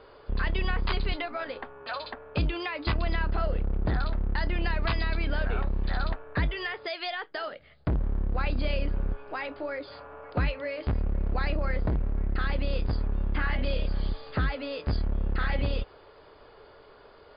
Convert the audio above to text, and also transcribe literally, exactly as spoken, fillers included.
I do not sniff it or roll it. No. It do not drip when I pull it. No. I do not run, I reload no. it. No. I do not save it, I throw it. White J's, white Porsche, white wrist, white horse. Hi bitch, hi bitch, hi bitch, hi bitch.